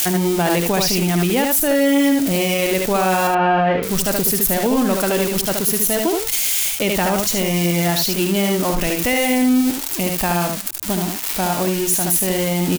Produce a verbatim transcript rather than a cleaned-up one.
Ba, lekua segina bilatzen, e, lekua gustatu zitzaigun, lokal hori gustatu zitzaigun, eta hortxe hasi ginen obra egiten, eta, bueno, ba, hori izan zen